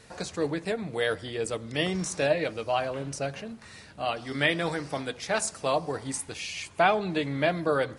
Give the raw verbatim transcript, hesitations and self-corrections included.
orchestra with him, where he is a mainstay of the violin section. Uh, you may know him from the chess club, where he's the sh- founding member and